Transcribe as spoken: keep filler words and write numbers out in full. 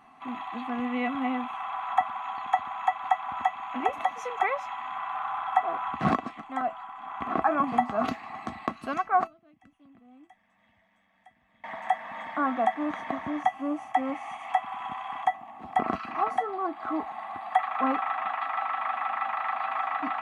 This other video I have. Are these the same price? Oh. No, I don't think so. Some of the cars look like the same thing. Oh, I got this, this, this, this. Also, really cool. Wait.